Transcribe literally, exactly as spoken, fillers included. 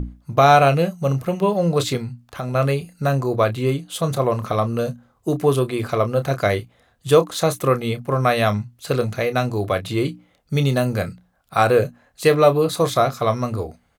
बारानो मोनफ्रोमबो अंगसिम थांनानै नांगौ बादियै सन्चालन खालामनो उपयोगी खालामनो थाखाय योग शास्त्रनि प्राणायाम सोलोंथाय नांगौ बादियै मिनिनांगोन आरो जेब्लाबो सर्सा खालामनांगौ।